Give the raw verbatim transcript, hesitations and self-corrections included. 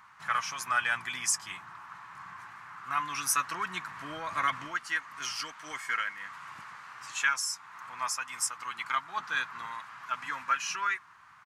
хорошо знали английский. Нам нужен сотрудник по работе с джоб-офферами. Сейчас у нас один сотрудник работает, но объем большой.